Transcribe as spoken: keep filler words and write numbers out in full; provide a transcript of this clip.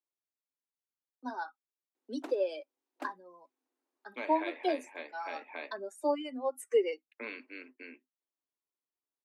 まあ見てあのあのホームページとかあのそういうのを作る。うんうんうん。